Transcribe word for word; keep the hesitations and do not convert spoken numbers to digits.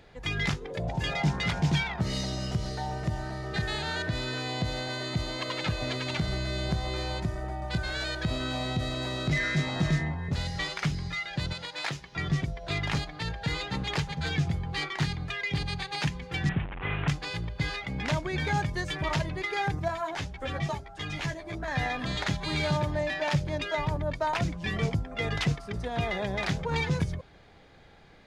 About it, you know that it took some time. Well,